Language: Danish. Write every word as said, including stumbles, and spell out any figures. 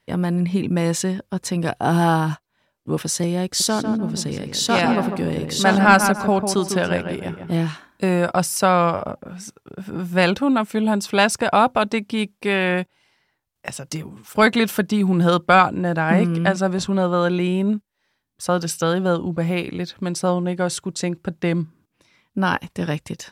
er man en hel masse og tænker, ah, hvorfor sagde jeg ikke sådan, hvorfor sagde jeg ikke sådan, ja. hvorfor gør jeg ikke sådan. Man har så kort tid til at reagere. Ja. Øh, og så valgte hun at fylde hans flaske op, og det gik... Øh, altså, det er jo frygteligt, fordi hun havde børnene der, ikke? Mm. Altså, hvis hun havde været alene, så havde det stadig været ubehageligt, men så havde hun ikke også skulle tænke på dem. Nej, det er rigtigt.